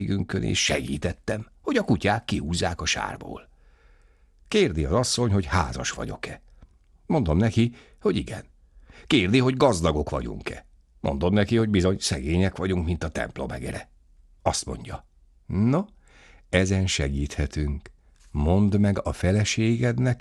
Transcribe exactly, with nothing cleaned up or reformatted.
vendégünkön, és segítettem, hogy a kutyák kihúzzák a sárból. Kérdi az asszony, hogy házas vagyok-e. Mondom neki, hogy igen. Kérdi, hogy gazdagok vagyunk-e. Mondom neki, hogy bizony szegények vagyunk, mint a templom egere. Azt mondja, no, ezen segíthetünk. Mondd meg a feleségednek,